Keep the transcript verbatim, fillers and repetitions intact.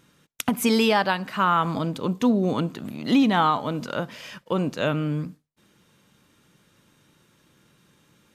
als die Lea dann kam und, und du und Lina und, und ähm,